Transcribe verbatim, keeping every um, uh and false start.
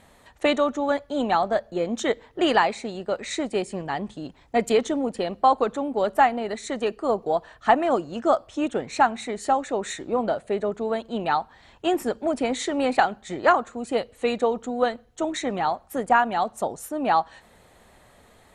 非洲猪瘟疫苗的研制历来是一个世界性难题。那截至目前，包括中国在内的世界各国还没有一个批准上市销售使用的非洲猪瘟疫苗。因此，目前市面上只要出现非洲猪瘟中式苗、自家苗、走私苗，